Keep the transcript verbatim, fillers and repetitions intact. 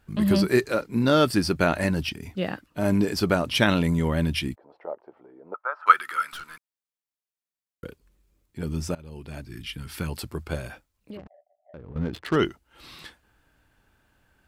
because mm-hmm. it, uh, nerves is about energy. Yeah. And it's about channeling your energy constructively. And the best way to go into an, you know, there's that old adage, you know, fail to prepare. Yeah. And it's true.